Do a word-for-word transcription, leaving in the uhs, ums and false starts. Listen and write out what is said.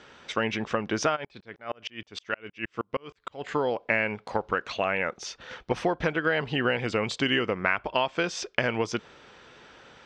ranging from design to technology to strategy for both cultural and corporate clients. Before Pentagram, he ran his own studio, The Map Office, and was a